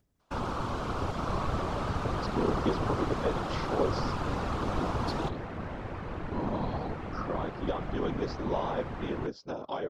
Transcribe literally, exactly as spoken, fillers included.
Scorpion is probably the better choice. Oh, crikey, I'm doing this live, dear listener. I